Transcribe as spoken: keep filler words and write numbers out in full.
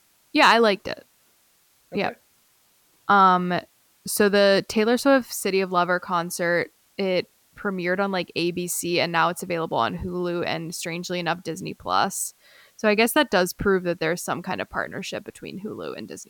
Yeah, I liked it. Okay. Yeah. Um, so the Taylor Swift City of Lover concert, it premiered on like A B C and now it's available on Hulu and strangely enough Disney Plus. So I guess that does prove that there's some kind of partnership between Hulu and Disney